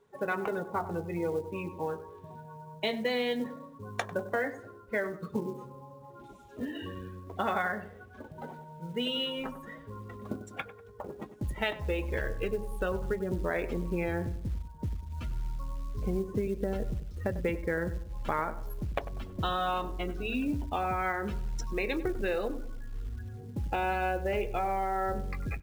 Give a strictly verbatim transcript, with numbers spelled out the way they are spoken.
that I'm gonna pop in a video with these on. And then the first pair of boots are these Ted Baker. It is so freaking bright in here. Can you see that? Ted Baker box. Um, and these are made in Brazil. Uh, they are